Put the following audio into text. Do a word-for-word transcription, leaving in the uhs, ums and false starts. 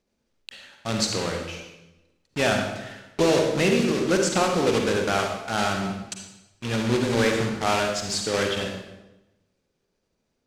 On storage. Yeah. Well, maybe let's talk a little bit about, um, you know, moving away from products and storage and